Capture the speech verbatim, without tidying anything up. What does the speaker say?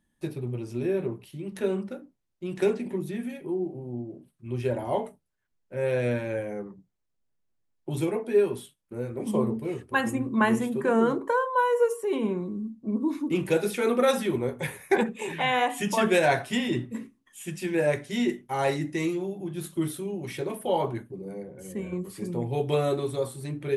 do brasileiro que encanta, encanta inclusive o, o- no geral, é, os europeus, né? Não só Uhum. europeus, Mas, en- mas provavelmente todo mundo. encanta, mas assim. Encanta se estiver no Brasil, né? É, Se pode tiver ser. aqui, se tiver aqui, aí tem o, o discurso xenofóbico, né? É, Sim, vocês estão sim. roubando os nossos empregos.